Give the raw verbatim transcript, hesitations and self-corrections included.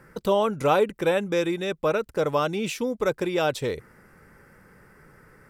અર્થોન dried ક્રેનબેરીને પરત કરવાની શું પ્રક્રિયા છે?